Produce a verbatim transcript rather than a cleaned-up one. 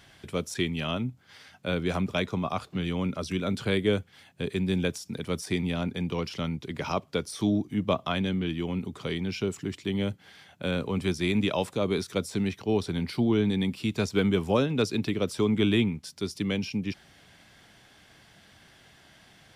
etwa zehn Jahren. Wir haben drei Komma acht Millionen Asylanträge in den letzten etwa zehn Jahren in Deutschland gehabt. Dazu über eine Million ukrainische Flüchtlinge. Und wir sehen, die Aufgabe ist gerade ziemlich groß in den Schulen, in den Kitas. Wenn wir wollen, dass Integration gelingt, dass die Menschen die